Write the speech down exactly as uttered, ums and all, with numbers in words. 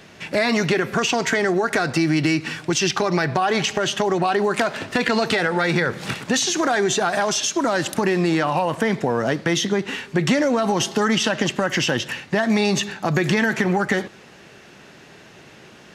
And you get a personal trainer workout D V D, which is called My Body Express Total Body Workout. Take a look at it right here. This is what I was, uh, this is what I was put in the uh, Hall of Fame for, right? Basically, beginner level is thirty seconds per exercise. That means a beginner can work at